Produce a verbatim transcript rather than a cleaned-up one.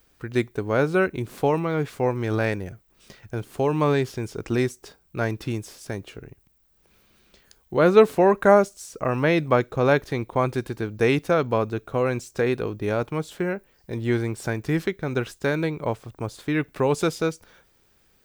predict the weather informally for millennia, and formally since at least nineteenth century. Weather forecasts are made by collecting quantitative data about the current state of the atmosphere and using scientific understanding of atmospheric processes